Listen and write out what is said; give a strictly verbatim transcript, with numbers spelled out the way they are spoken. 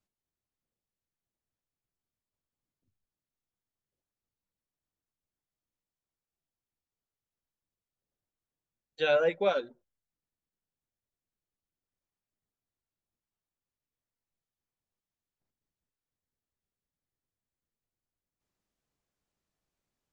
Ya da igual.